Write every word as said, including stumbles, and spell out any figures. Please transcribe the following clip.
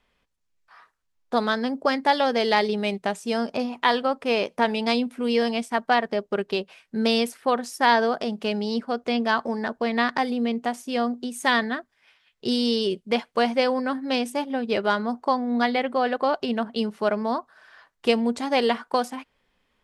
Tomando en cuenta lo de la alimentación, es algo que también ha influido en esa parte porque me he esforzado en que mi hijo tenga una buena alimentación y sana y después de unos meses lo llevamos con un alergólogo y nos informó que muchas de las cosas